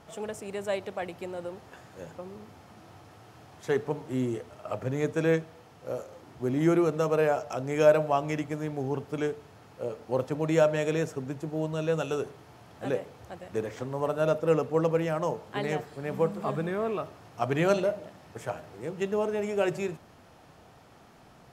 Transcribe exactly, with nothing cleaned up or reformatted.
കുറച്ചും കൂടെ സീരിയസ് ആയിട്ട് പഠിക്കുന്നതും. പക്ഷെ ഇപ്പം ഈ അഭിനയത്തിൽ വലിയൊരു എന്താ പറയുക അംഗീകാരം വാങ്ങിയിരിക്കുന്ന ഈ മുഹൂർത്തത്തിൽ കുറച്ചും കൂടി ആ മേഖലയെ ശ്രദ്ധിച്ചു പോകുന്നതല്ലേ നല്ലത് അല്ലേ? ഡയറക്ഷൻ എന്ന് പറഞ്ഞാൽ അത്ര എളുപ്പമുള്ള പണിയാണോ? അഭിനയമല്ല അഭിനയമല്ല പക്ഷെ അഭിനയം ചെന്ന് പറഞ്ഞാൽ എനിക്ക് കളിച്ച്